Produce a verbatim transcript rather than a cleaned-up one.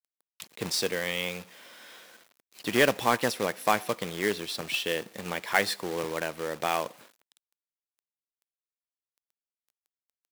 considering, dude, he had a podcast for like five fucking years or some shit in like high school or whatever about